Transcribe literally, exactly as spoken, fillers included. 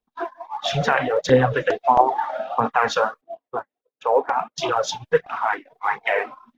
選擇有遮陰的地方，或戴上能阻隔紫外線的太陽眼鏡。